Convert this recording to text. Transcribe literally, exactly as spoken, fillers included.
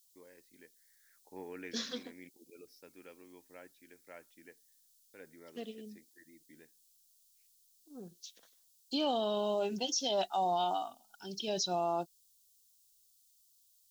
esile, con le gambine minute, l'ossatura proprio fragile, fragile, però è di una dolcezza Carino. incredibile. Mm. Io invece ho, anch'io ho